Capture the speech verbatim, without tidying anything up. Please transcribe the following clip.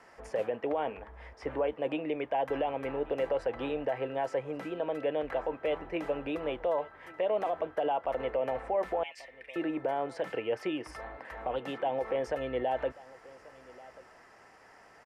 seventy-one. Si Dwight naging limitado lang ang minuto nito sa game dahil nga sa hindi naman ganon ka-competitive ang game na ito, pero nakapagtala pa rin ito ng four points, three rebounds at three assists. Makikita ang opensang inilatag